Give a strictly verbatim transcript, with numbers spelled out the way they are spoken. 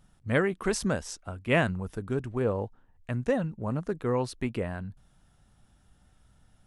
Merry Christmas, again with a good will, and then one of the girls began,